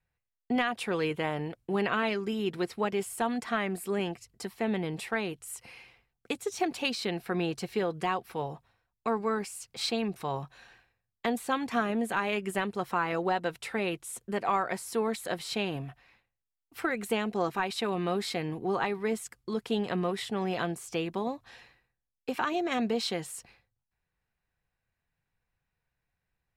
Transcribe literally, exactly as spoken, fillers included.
Naturally, then, when I lead with what is sometimes linked to feminine traits, it's a temptation for me to feel doubtful, or worse, shameful, and sometimes I exemplify a web of traits that are a source of shame. For example, if I show emotion, will I risk looking emotionally unstable? If I am ambitious,